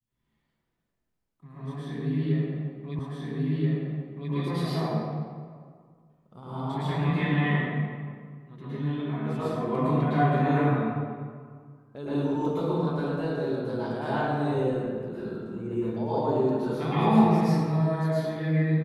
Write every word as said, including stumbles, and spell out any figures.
¿cómo se diría? Muy, ¿cómo se diría? Muy procesado. O sea, no Ah, tiene, no tiene la misma sabor como tal de nada. el gusto como tal de, de, de la carne de- y de pollo y todo eso, no, No, no, sé si... no, no es suya